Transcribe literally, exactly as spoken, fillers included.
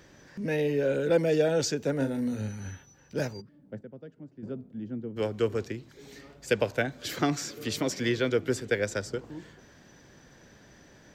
Mais euh, la meilleure, c'était Mme euh, Larouche. Ben, c'est important que je pense que les, autres, les gens doivent, doivent voter. C'est important, je pense. Puis je pense que les gens doivent plus s'intéresser à ça.